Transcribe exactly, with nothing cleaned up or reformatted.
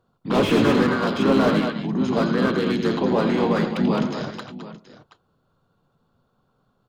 Fenomeno naturalari buruz galderak egiteko balio baitu arteak.